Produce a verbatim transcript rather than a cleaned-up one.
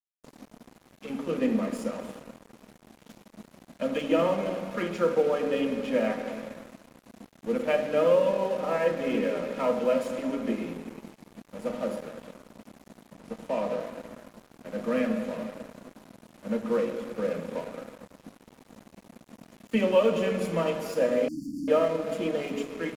including myself. And the young preacher boy named Jack would have had no idea how blessed he would be as a husband, as a father, and a grandfather, and a great-grandfather. Theologians might say young teenage preacher